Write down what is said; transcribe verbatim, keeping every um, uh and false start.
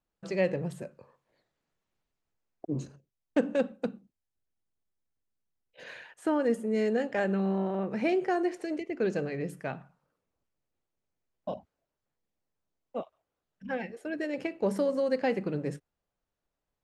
間違えてます。そうですね。なんかあのー変換で普通に出てくるじゃないですか。そうそうはい。それでね、結構想像で書いてくるんです。